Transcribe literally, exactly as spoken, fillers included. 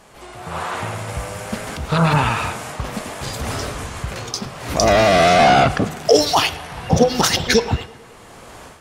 Ah. Uh, oh my, oh my god.